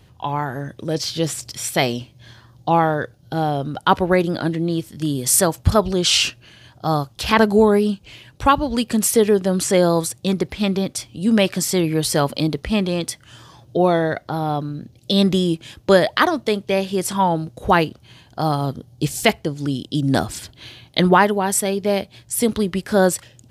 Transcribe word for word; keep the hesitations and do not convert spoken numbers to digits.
are, let's just say, are um, operating underneath the self-publish uh, category, probably consider themselves independent. You may consider yourself independent or um, indie, but I don't think that hits home quite uh, effectively enough. And why do I say that? Simply because